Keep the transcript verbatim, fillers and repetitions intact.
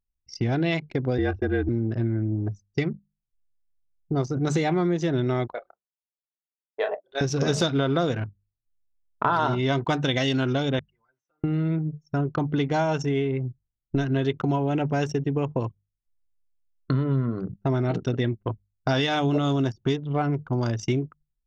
Misiones que podía hacer en, en Steam. No, se- no se llaman misiones, no me acuerdo. Eso, eso los logros. Ah, Y yo encuentro que hay unos logros que igual son, son complicados y no, no eres como bueno para ese tipo de juegos. mm, Toman harto tiempo. Había uno, un speedrun como de cinco